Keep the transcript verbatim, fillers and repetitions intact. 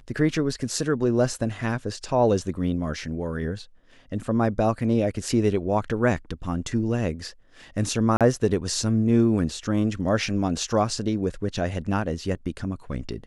The creature was considerably less than half as tall as the green Martian warriors, and from my balcony I could see that it walked erect upon two legs, and surmised that it was some new and strange Martian monstrosity with which I had not as yet become acquainted.